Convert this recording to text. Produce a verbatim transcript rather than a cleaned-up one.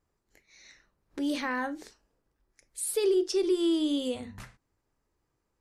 We have Silly Chili.